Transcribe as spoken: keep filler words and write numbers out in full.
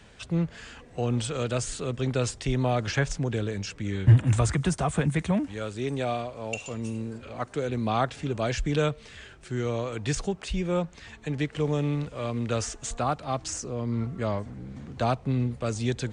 Und äh, das äh, bringt das Thema Geschäftsmodelle ins Spiel. Und was gibt es da für Entwicklungen? Wir sehen ja auch in, aktuell im Markt viele Beispiele für disruptive Entwicklungen, ähm, dass Start-ups ähm, ja, datenbasierte